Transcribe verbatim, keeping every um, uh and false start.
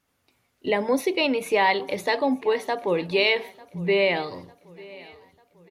La música inicial está compuesta por Jeff Beal.